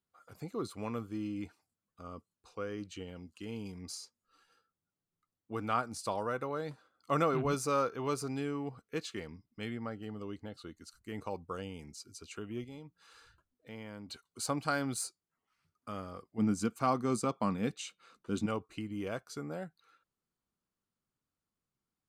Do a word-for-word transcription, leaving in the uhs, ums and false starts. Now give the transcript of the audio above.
I think it was one of the uh, Play Jam games would not install right away. Oh no, it mm-hmm. was uh, it was a new itch game. Maybe my game of the week next week. It's a game called Brains. It's a trivia game, and sometimes uh, when the zip file goes up on itch, there's no P D X in there.